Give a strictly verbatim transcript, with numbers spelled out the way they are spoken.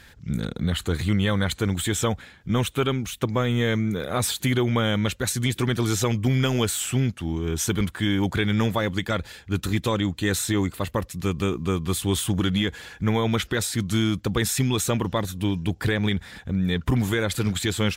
nesta reunião, nesta negociação, não estaremos também a assistir a uma, uma espécie de instrumentalização de um não assunto, sabendo que a Ucrânia não vai abdicar de território que é seu e que faz parte da, da, da sua soberania? Não é uma espécie de também simulação por parte do, do Kremlin promover estas negociações